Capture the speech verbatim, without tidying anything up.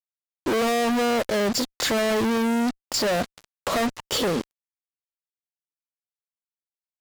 Laura is trying the pumpkin.